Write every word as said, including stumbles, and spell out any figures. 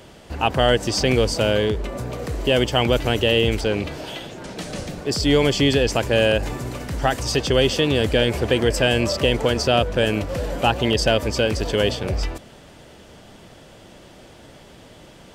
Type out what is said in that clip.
Our priority is singles, so yeah, we try and work on our games, and it's, you almost use it as like a practice situation, you know, going for big returns, game points up, and backing yourself in certain situations.